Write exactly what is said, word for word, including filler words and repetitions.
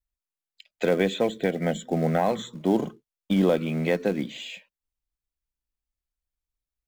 Travessa els termes comunals d'Ur i la Guingueta d'Ix.